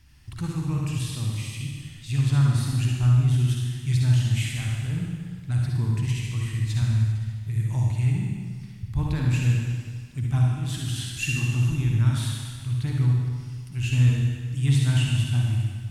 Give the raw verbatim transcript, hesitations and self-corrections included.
Dodatkowo uroczystości związane z tym, że Pan Jezus jest naszym światłem, dlatego oczywiście poświęcamy ogień. Potem, że Pan Jezus przygotowuje nas do tego, że jest naszym zbawicielem.